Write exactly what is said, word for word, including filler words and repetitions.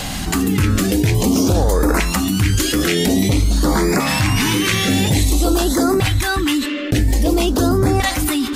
four. Gumi, gumi, gumi, gumi, gumi, Roxy.